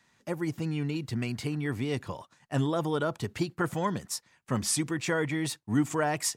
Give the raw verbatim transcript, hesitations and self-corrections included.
Everything you need to maintain your vehicle and level it up to peak performance, from superchargers, roof racks,